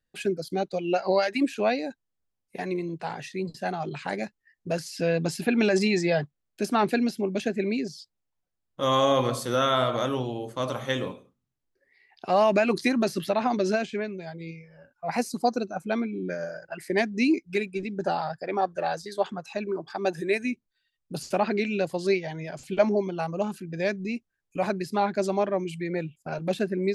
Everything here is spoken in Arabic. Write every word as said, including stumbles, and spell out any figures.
معرفش انت سمعته ولا لا، هو قديم شويه يعني من بتاع عشرين سنه ولا حاجه. بس بس فيلم لذيذ يعني. تسمع عن فيلم اسمه الباشا تلميذ؟ اه بس ده بقاله فترة حلوة. اه بقاله كتير، بس بصراحه ما بزهقش منه يعني. بحس فتره افلام ال- الالفينات دي، الجيل الجديد بتاع كريم عبد العزيز واحمد حلمي ومحمد هنيدي، بصراحه جيل فظيع يعني. افلامهم اللي عملوها في البدايات دي الواحد بيسمعها كذا مره ومش بيمل. فالباشا تلميذ